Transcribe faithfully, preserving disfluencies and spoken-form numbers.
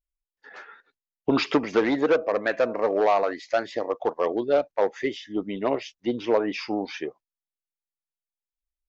Uns tubs de vidre permeten regular la distància recorreguda pel feix lluminós dins la dissolució.